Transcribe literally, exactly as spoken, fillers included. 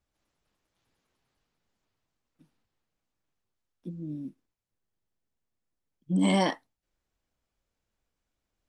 うん。ね。